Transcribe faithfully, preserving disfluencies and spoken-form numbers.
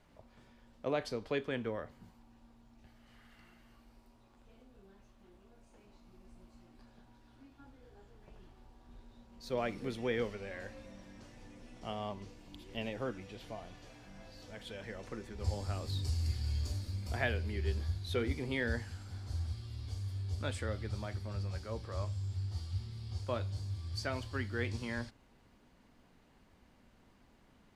Alexa, play Pandora. So I was way over there, um, and it heard me just fine. Actually, here, I'll put it through the whole house. I had it muted, so you can hear. I'm not sure how good the microphone is on the GoPro, but sounds pretty great in here.